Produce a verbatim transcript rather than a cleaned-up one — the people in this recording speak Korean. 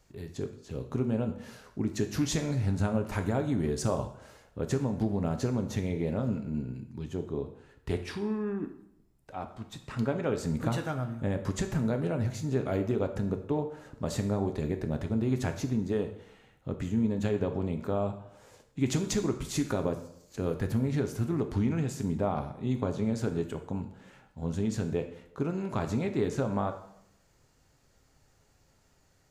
예, 저, 저, 그러면은 우리 저 출생 현상을 타개하기 위해서 어, 젊은 부부나 젊은 층에게는, 음, 뭐죠, 그, 대출, 아, 부채 탕감이라고 했습니까? 부채 탕감이요. 예, 부채 탕감이라는 혁신적 아이디어 같은 것도 막 생각하고 되겠던 것 같아요. 근데 이게 자칫 이제, 어, 비중이 있는 자리다 보니까 이게 정책으로 비칠까봐 저 대통령실에서 서둘러 부인을 했습니다. 이 과정에서 이제 조금 혼선이 있었는데, 그런 과정에 대해서 막